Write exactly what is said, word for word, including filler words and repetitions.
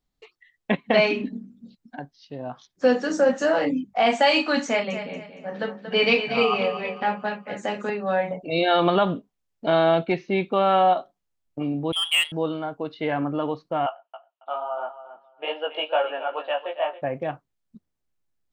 नहीं। अच्छा। सोचो सोचो, ऐसा ही कुछ है लेकिन मतलब डायरेक्ट नहीं है, बेटा पर ऐसा कोई वर्ड है। नहीं अ, मतलब अ, किसी का वो बोलना कुछ, या मतलब उसका अ, बेइज्जती कर देना कुछ ऐसे टाइप का है क्या?